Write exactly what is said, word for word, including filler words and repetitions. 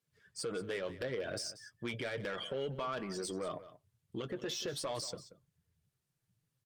so that they obey us, we guide their whole bodies as well. Look at the ships also.